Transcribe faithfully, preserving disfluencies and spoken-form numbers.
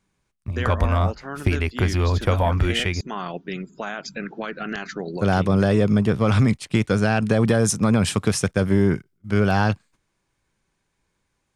gabonafélék közül, hogyha van bőség. Talában lejjebb megy valamint két az ár, de ugye ez nagyon sok összetevőből áll.